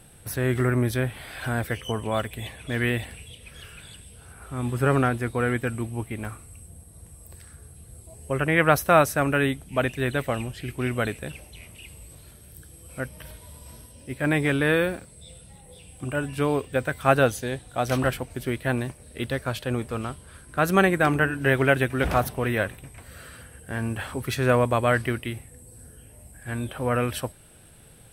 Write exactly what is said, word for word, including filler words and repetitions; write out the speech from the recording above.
সেইগুলোর নিচে এফেক্ট করবো আর কি। মেবি বুঝলাম না যে ঘরের ভিতরে ঢুকবো কি না। অল্টারনেটিভ রাস্তা আছে, আমরা এই বাড়িতে যেতে পারবো, শিলকুড়ির বাড়িতে। বাট এখানে গেলে আমরা যে যাতে কাজ আছে, কাজ আমরা সব কিছু এখানে, এইটা কাজটাই নইতো না। কাজ মানে কিন্তু আমরা রেগুলার যেগুলো কাজ করি আর কি। অ্যান্ড অফিসে যাওয়া, বাবার ডিউটি অ্যান্ড ওভারঅল সব